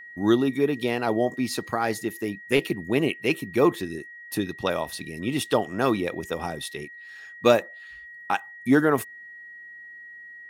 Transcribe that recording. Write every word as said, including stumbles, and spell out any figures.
really good again. I won't be surprised if they, they could win it. They could go to the, to the playoffs again. You just don't know yet with Ohio State, but I, you're going to